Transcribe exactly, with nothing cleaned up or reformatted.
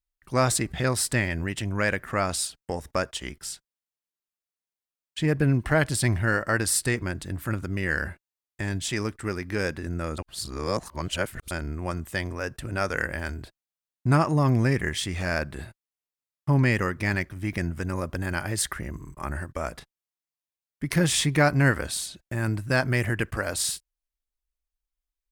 glossy pale stain reaching right across both butt cheeks. She had been practicing her artist statement in front of the mirror, and she looked really good in those one chef, and one thing led to another, and not long later she had homemade organic vegan vanilla banana ice cream on her butt. Because she got nervous, and that made her depressed.